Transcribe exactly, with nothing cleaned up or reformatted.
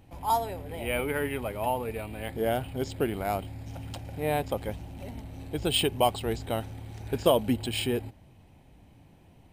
All the way over there. Yeah, we heard you like all the way down there. Yeah, it's pretty loud. Yeah, it's okay. It's a shitbox race car. It's all beat to shit.